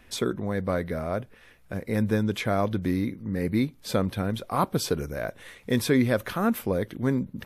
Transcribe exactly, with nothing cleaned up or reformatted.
a certain way by God, uh, and then the child to be maybe sometimes opposite of that. And so you have conflict. When